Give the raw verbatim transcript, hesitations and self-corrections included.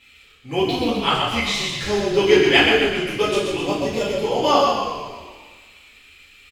নতুন আর্থিক শিক্ষা উদ্যোগের ব্যাপক ইতিবাচক প্রভাব থেকে আমি তো অবাক।